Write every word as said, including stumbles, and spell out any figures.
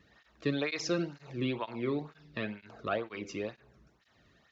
Tin Lei Sun, Lee Wang Yu, and Lai Weijie.